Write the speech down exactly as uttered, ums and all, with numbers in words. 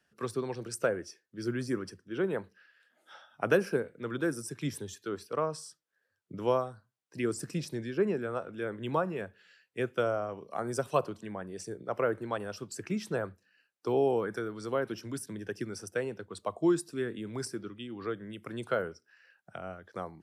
Просто это можно представить, визуализировать это движение. А дальше наблюдать за цикличностью. То есть раз, два, три. Вот цикличные движения для, для внимания, это, они захватывают внимание. Если направить внимание на что-то цикличное, то это вызывает очень быстрое медитативное состояние, такое спокойствие, и мысли другие уже не проникают а, к нам.